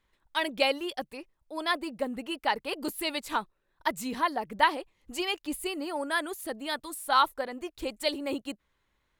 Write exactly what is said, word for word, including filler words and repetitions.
ਅਣਗਹਿਲੀ ਅਤੇ ਉਹਨਾਂ ਦੀ ਗੰਦਗੀ ਕਰਕੇ ਗੁੱਸੇ ਵਿੱਚ ਹਾਂ। ਅਜਿਹਾ ਲੱਗਦਾ ਹੈ ਜਿਵੇਂ ਕਿਸੇ ਨੇ ਉਨ੍ਹਾਂ ਨੂੰ ਸਦੀਆਂ ਤੋਂ ਸਾਫ਼ ਕਰਨ ਦੀ ਖੇਚੱਲ ਹੀ ਨਹੀਂ ਕੀਤੀ।